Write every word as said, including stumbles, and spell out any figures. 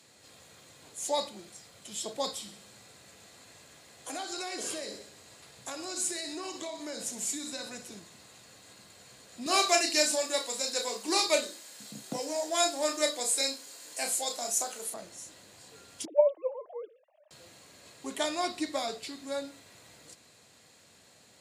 forthwith to support you. And that's what I say. I'm not saying no government fulfills everything. Nobody gets one hundred percent effort globally, but one hundred percent effort and sacrifice. We cannot keep our children